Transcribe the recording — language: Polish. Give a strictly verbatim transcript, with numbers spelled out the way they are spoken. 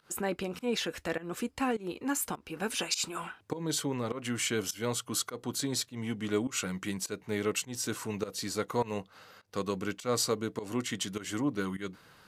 z najpiękniejszych terenów Italii nastąpi we wrześniu. Pomysł narodził się w związku z kapucyńskim jubileuszem pięćsetnej rocznicy fundacji zakonu. To dobry czas, aby powrócić do źródeł i od...